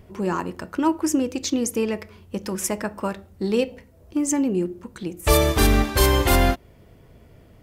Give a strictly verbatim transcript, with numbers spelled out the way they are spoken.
pojavi kak nov kozmetični izdelek, je to vsekakor lep in zanimiv poklic.